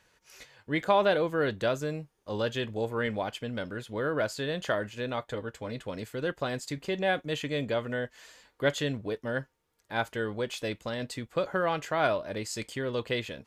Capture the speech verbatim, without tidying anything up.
Recall that over a dozen alleged Wolverine Watchmen members were arrested and charged in October twenty twenty for their plans to kidnap Michigan Governor Gretchen Whitmer, after which they planned to put her on trial at a secure location.